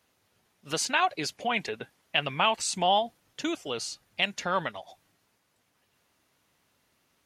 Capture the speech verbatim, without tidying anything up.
The snout is pointed and the mouth small, toothless, and terminal.